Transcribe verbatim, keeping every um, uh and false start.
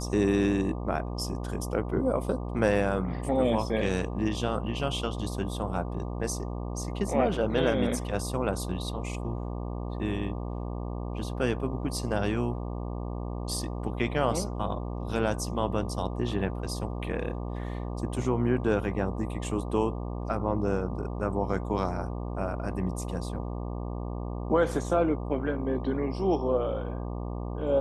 C'est ben, c'est triste un peu, en fait, mais euh, je peux Ouais, voir c'est, que les gens, les gens cherchent des solutions rapides. Mais c'est c'est quasiment ouais, jamais la mais, médication la solution, je trouve. C'est, je sais pas, il n'y a pas beaucoup de scénarios. C'est- Pour quelqu'un en, ouais, en relativement bonne santé, j'ai l'impression que c'est toujours mieux de regarder quelque chose d'autre avant de, de- d'avoir recours à, à, à des médications. ouais, c'est ça le problème. Mais de nos jours, euh,